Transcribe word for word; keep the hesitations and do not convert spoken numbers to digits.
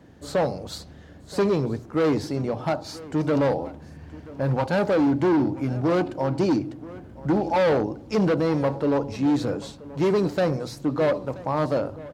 songs, singing with grace in your hearts to the Lord. And whatever you do in word or deed, do all in the name of the Lord Jesus, giving thanks to God the Father